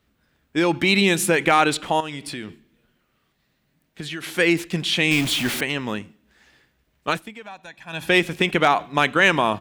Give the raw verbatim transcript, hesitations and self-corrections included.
The obedience that God is calling you to. Because your faith can change your family. When I think about that kind of faith, I think about my grandma.